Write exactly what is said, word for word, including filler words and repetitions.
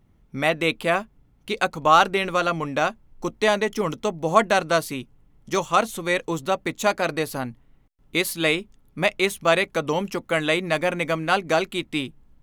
ਮੈਂ ਦੇਖਿਆ ਕਿ ਅਖ਼ਬਾਰ ਦੇਣ ਵਾਲਾ ਮੁੰਡਾ ਕੁੱਤਿਆਂ ਦੇ ਝੁੰਡ ਤੋਂ ਬਹੁਤ ਡਰਦਾ ਸੀ ਜੋ ਹਰ ਸਵੇਰ ਉਸ ਦਾ ਪਿੱਛਾ ਕਰਦੇ ਸਨ, ਇਸ ਲਈ ਮੈਂ ਇਸ ਬਾਰੇ ਕਦਮ ਚੁੱਕਣ ਲਈ ਨਗਰ ਨਿਗਮ ਨਾਲ ਗੱਲ ਕੀਤੀ।